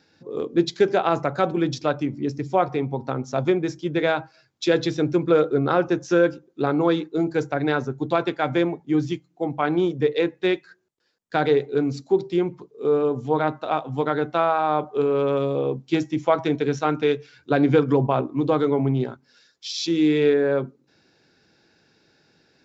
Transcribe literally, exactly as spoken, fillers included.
Deci cred că asta, cadrul legislativ, este foarte important. Să avem deschiderea, ceea ce se întâmplă în alte țări, la noi încă stagnează. Cu toate că avem, eu zic, companii de edtech care în scurt timp vor arăta, vor arăta chestii foarte interesante la nivel global, nu doar în România. Și